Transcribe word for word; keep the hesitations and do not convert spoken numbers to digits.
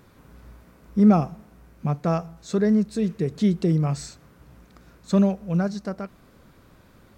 今またそれについて聞いています。その同じ戦い